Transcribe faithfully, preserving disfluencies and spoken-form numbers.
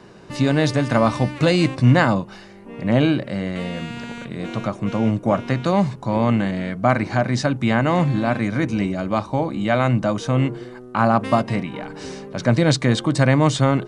del trabajo Play It Now. En él eh, eh, toca junto a un cuarteto con eh, Barry Harris al piano, Larry Ridley al bajo y Alan Dawson a la batería. Las canciones que escucharemos son